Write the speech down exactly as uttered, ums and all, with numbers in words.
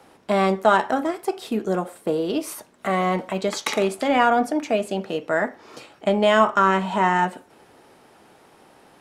and thought, oh, that's a cute little face, and I just traced it out on some tracing paper, and now I have